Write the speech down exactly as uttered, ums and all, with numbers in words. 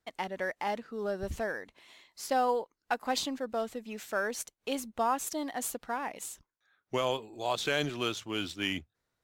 editor Ed Hula the third. So a question for both of you first, is Boston a surprise? Well, Los Angeles was the